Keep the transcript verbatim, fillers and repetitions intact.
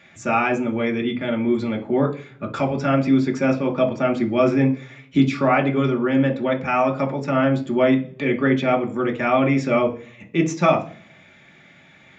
size and the way that he kind of moves on the court. A couple times he was successful, a couple times he wasn't. He tried to go to the rim at Dwight Powell a couple times. Dwight did a great job with verticality, so it's tough.